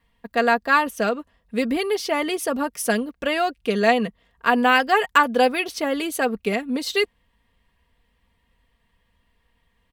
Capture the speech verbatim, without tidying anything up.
कलाकारसब विभिन्न शैलीसभक सङ्ग प्रयोग कयलनि आ नागर आ द्रविड़ शैलीसबकेँ मिश्रित